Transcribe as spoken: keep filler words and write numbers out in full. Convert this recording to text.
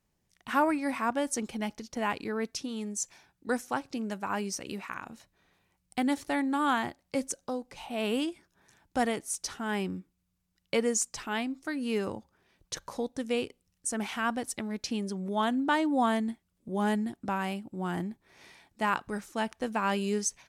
How are your habits, and connected to that, your routines, reflecting the values that you have? And if they're not, it's okay, but it's time. It is time for you to cultivate some habits and routines one by one, one by one, that reflect the values